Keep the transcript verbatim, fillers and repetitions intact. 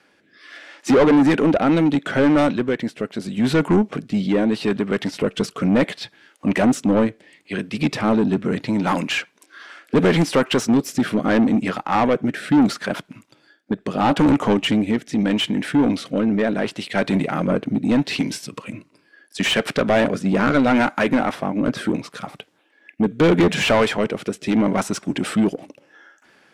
Sie organisiert unter anderem die Kölner Liberating Structures User Group, die jährliche Liberating Structures Connect und ganz neu ihre digitale Liberating Lounge. Liberating Structures nutzt sie vor allem in ihrer Arbeit mit Führungskräften. Mit Beratung und Coaching hilft sie Menschen in Führungsrollen, mehr Leichtigkeit in die Arbeit mit ihren Teams zu bringen. Sie schöpft dabei aus jahrelanger eigener Erfahrung als Führungskraft. Mit Birgit schaue ich heute auf das Thema, was ist gute Führung?